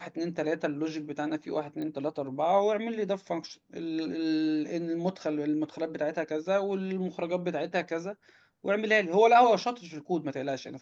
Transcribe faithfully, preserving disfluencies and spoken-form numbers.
اتنين تلاتة اللوجيك بتاعنا فيه واحد اتنين تلاتة أربعة، واعمل لي ده فانكشن المدخل المدخلات بتاعتها كذا والمخرجات بتاعتها كذا واعملها لي. هو لا هو شاطر في الكود ما تقلقش، انا